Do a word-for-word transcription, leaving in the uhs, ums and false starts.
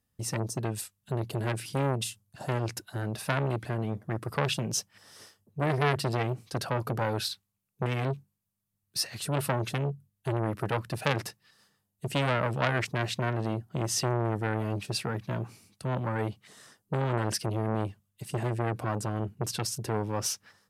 sensitive, and it can have huge health and family planning repercussions. We're here today to talk about male sexual function and reproductive health. If you are of Irish nationality, I assume you're very anxious right now. Don't worry, no one else can hear me. If you have earpods on, it's just the two of us.